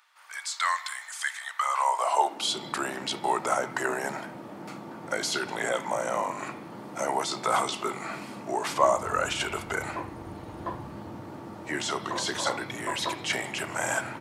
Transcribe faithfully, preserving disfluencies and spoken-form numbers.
It's daunting thinking about all the hopes and dreams aboard the Hyperion. I certainly have my own. I wasn't the husband or father I should have been. Here's hoping six hundred years can change a man.